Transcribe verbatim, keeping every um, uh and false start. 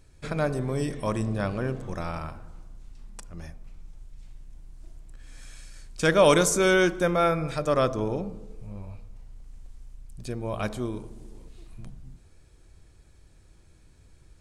하나님의 어린 양을 보라. 아멘. 제가 어렸을 때만 하더라도 어, 이제 뭐 아주